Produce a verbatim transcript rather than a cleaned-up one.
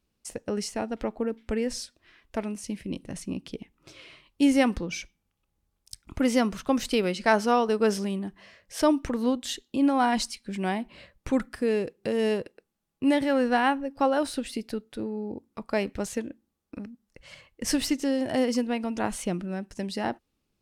A elasticidade da procura por preço torna-se infinita, assim aqui é. Exemplos. Por exemplo, os combustíveis, gasóleo, gasolina, são produtos inelásticos, não é? Porque, uh, na realidade, qual é o substituto? Ok, pode ser... Substituto a gente vai encontrar sempre, não é? Podemos já...